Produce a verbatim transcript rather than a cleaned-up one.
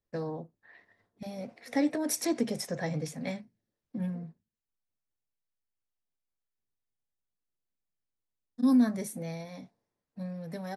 そう。えー、二人ともちっちゃい時はちょっと大変でしたね。うん。そうなんですね。うん、でもや